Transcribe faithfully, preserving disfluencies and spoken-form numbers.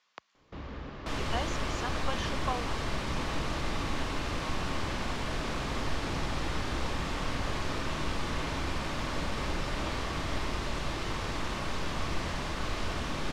Китайский самый большой паук.